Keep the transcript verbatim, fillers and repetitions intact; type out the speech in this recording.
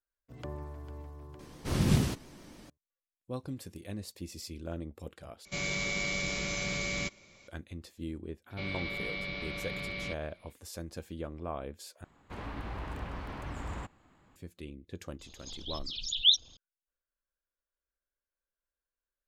Welcome to the N S P C C Learning Podcast, an interview with Anne Longfield, the Executive Chair of the Centre for Young Lives, fifteen to twenty twenty-one.